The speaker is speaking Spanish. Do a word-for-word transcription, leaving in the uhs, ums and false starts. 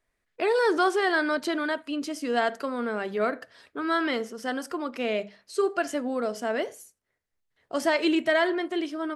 Eran las doce de la noche en una pinche ciudad como Nueva York. No mames, o sea, no es como que súper seguro, ¿sabes? O sea, y literalmente le dije, bueno,